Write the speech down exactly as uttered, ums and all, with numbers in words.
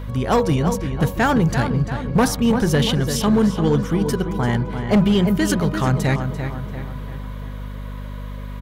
The Eldians, the founding Titan, must be in possession of someone who will agree to the plan and be in physical contact